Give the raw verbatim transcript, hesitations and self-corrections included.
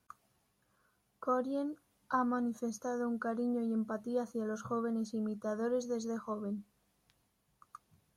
Korine ha manifestado un cariño y empatía hacia los jóvenes imitadores desde joven.